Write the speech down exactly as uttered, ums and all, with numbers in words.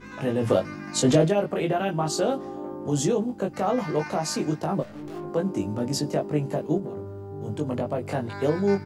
relevan. Sejajar peredaran masa, muzium kekal lokasi utama penting bagi setiap peringkat umur untuk mendapatkan ilmu